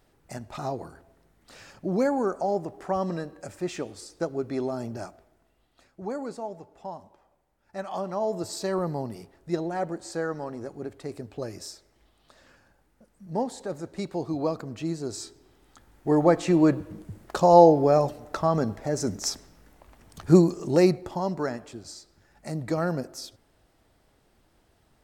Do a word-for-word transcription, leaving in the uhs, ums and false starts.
and power. Where were all the prominent officials that would be lined up? Where was all the pomp and on all the ceremony, the elaborate ceremony that would have taken place? Most of the people who welcomed Jesus were what you would call, well, common peasants who laid palm branches and garments